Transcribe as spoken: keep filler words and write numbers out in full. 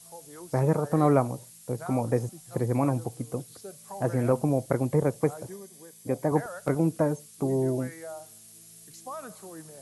Pues hace rato no hablamos, entonces como desestresémonos un poquito, haciendo como preguntas y respuestas. Yo te hago preguntas, tú